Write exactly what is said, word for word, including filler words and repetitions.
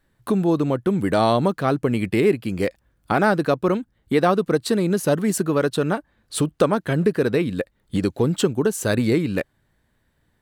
க்கும்போது மட்டும் விடாம கால் பண்ணிக்கிட்டே இருக்கீங்க, ஆனா அதுக்கு அப்புறம் ஏதாவது பிரச்சனைன்னு சர்வீஸுக்கு வரச் சொன்னா சுத்தமா கண்டுக்கறதே இல்ல, இது கொஞ்சம் கூட சரியே இல்ல.